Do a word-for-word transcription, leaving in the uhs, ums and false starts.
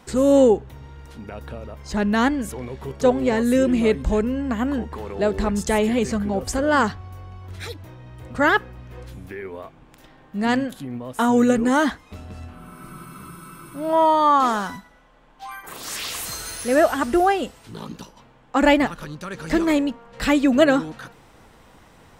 สู้ฉะนั้นจงอย่าลืมเหตุผลนั้นแล้วทำใจให้สงบซะล่ะครับงั้นเอาละนะว้าเลเวลอัพด้วยอะไรน่ะข้างในมีใครอยู่งั้นเหรอ